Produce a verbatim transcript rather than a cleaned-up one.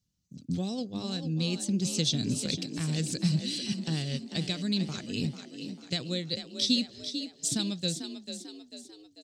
Walla Walla made some decisions, like as a, a governing body, that would keep keep some of those